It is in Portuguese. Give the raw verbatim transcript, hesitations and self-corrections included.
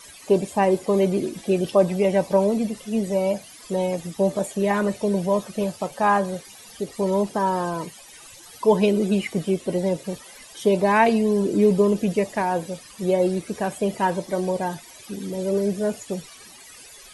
que ele sai, quando ele, que ele pode viajar para onde ele quiser, né? Vão passear, mas quando volta tem a sua casa, tipo, não tá correndo risco de, por exemplo, chegar e o, e o dono pedir a casa, e aí ficar sem casa para morar, mais ou menos assim.